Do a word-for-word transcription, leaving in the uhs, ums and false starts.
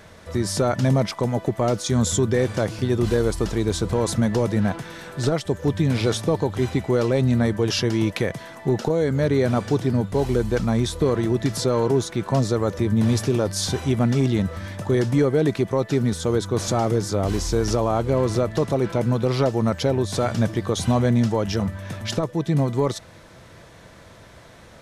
sa nemačkom okupacijom Sudeta hiljadu devetsto trideset osme. godine. Zašto Putin žestoko kritikuje Lenjina i boljševike? U kojoj meri je na Putinu pogled na istoriju uticao ruski konzervativni mislilac Ivan Iljin, koji je bio veliki protivnik Sovjetskog saveza, ali se zalagao za totalitarnu državu na čelu sa neprikosnovenim vođom? Šta Putinov dvorski